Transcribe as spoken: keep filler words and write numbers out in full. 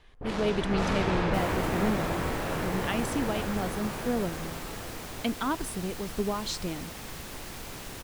midway between table and bed was the window, with an icy white muslin throw over it, and opposite it was the washstand.